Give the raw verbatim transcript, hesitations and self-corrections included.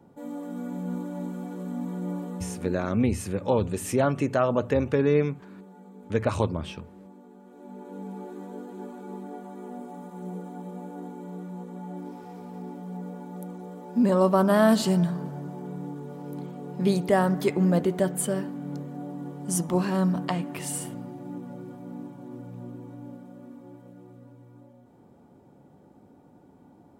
ולהעמיס ועוד, וסיימתי את ארבע טמפלים, וכך עוד משהו. Milovaná ženo, vítám tě u meditace s Bohem X.